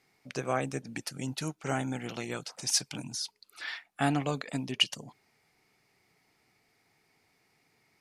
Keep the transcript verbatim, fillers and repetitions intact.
subdivided between two primary layout disciplines: analog and digital.